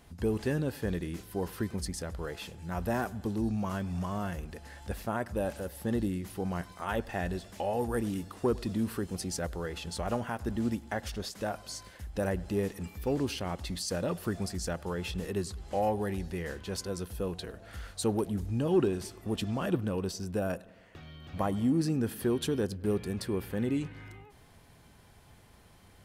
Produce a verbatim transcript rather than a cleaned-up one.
built-in affinity for frequency separation. Now that blew my mind. The fact that Affinity for my iPad is already equipped to do frequency separation, so I don't have to do the extra steps that I did in Photoshop to set up frequency separation. It is already there just as a filter. So what you've noticed, what you might have noticed is that by using the filter that's built into Affinity,